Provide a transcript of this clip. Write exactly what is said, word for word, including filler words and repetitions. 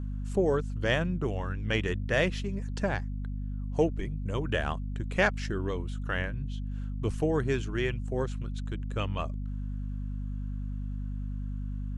Fourth Van Dorn made a dashing attack, hoping, no doubt, to capture Rosecrans before his reinforcements could come up.